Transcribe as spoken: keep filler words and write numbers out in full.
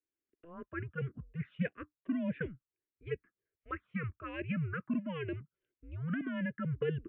आपणिकम् उद्दिश्य आक्रोशं यत् मह्यं कार्यं न कुर्वाणं न्यूनमानकं बल्ब्